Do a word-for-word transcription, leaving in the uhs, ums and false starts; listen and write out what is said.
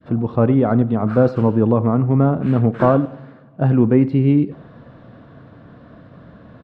في البخاري عن ابن عباس رضي الله عنهما أنه قال: أهل بيته